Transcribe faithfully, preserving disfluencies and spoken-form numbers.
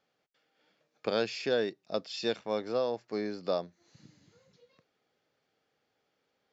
прощай от всех вокзалов поезда